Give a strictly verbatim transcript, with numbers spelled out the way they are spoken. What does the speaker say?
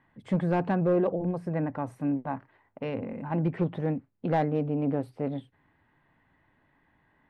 Çünkü zaten böyle olması demek aslında e, hani bir kültürün ilerlediğini gösterir.